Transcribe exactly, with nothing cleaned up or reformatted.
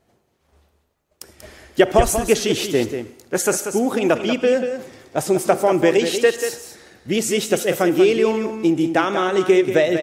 Die Apostelgeschichte, das ist das Buch in der Bibel, das uns davon berichtet, wie sich das Evangelium in die damalige Welt